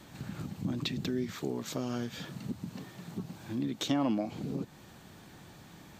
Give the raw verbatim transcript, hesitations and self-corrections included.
One, two, three, four, five. I need to count them all.